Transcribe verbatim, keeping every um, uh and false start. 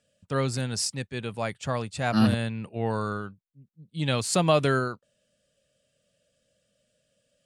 throws in a snippet of like Charlie Chaplin mm. or, you know, some other